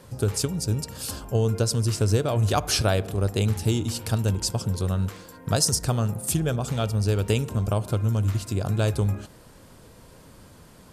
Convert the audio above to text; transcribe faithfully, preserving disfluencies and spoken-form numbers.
Situation sind und dass man sich da selber auch nicht abschreibt oder denkt, hey, ich kann da nichts machen, sondern meistens kann man viel mehr machen, als man selber denkt. Man braucht halt nur mal die richtige Anleitung.